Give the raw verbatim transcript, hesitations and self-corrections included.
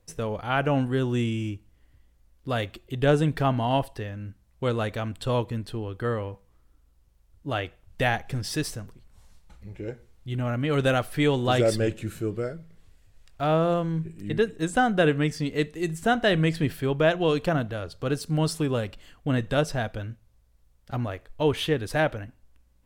though, I don't really, like, it doesn't come often where, like, I'm talking to a girl, like, that consistently. Okay. You know what I mean? Or that I feel like. Does that make me. you feel bad? Um, you, it does, it's not that it makes me, it, it's not that it makes me feel bad. Well, it kind of does, but it's mostly like when it does happen, I'm like, oh shit, it's happening.